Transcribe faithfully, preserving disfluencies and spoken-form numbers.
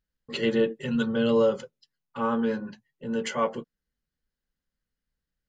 Located in the middle of Aman in the tropical